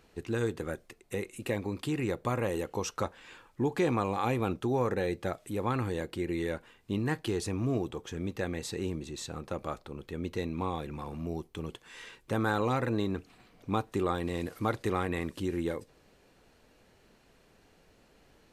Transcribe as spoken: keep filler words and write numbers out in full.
että löytävät ikään kuin kirjapareja, koska lukemalla aivan tuoreita ja vanhoja kirjoja, niin näkee sen muutoksen, mitä meissä ihmisissä on tapahtunut ja miten maailma on muuttunut. Tämä Larnin Mattilaineen, Marttilaineen kirja